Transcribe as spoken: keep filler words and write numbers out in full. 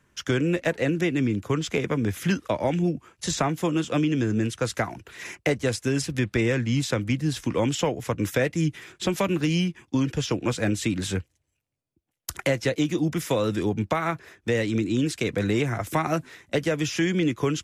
skønnende at anvende mine kundskaber med flid og omhu til samfundets og mine medmenneskers gavn. At jeg stedse vil bære lige samvittighedsfuld omsorg for den fattige, som for den rige, uden personers anseelse. At jeg ikke ubeføjet vil åbenbare, hvad jeg i min egenskab af læge har erfaret, at jeg vil søge mine kundskaber